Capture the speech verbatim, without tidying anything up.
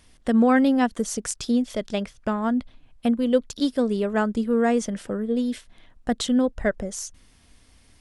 The morning of the sixteenth at length dawned, and we looked eagerly around the horizon for relief, but to no purpose.